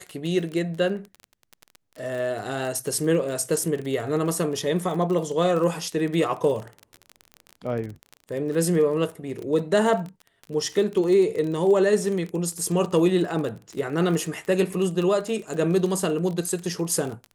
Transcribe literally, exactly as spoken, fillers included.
كبير جدا آه، استثمر استثمر بيه. يعني انا مثلا مش هينفع مبلغ صغير اروح اشتري بيه عقار، ايوه فاهمني؟ لازم يبقى مبلغ كبير. والذهب مشكلته ايه؟ ان هو لازم يكون استثمار طويل الامد. يعني انا مش محتاج الفلوس دلوقتي اجمده مثلا لمدة ست شهور سنة،